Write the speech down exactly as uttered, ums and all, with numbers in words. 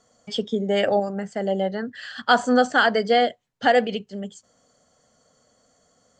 çekildiği o meselelerin aslında sadece para biriktirmek ist